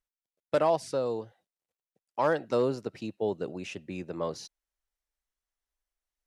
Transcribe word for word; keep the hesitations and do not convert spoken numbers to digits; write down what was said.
But also, aren't those the people that we should be the most